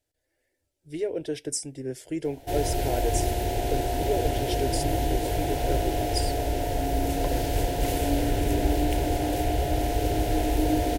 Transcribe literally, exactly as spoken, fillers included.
Wir unterstützen die Befriedung Euskadis, und wir unterstützen die Befriedung Europas.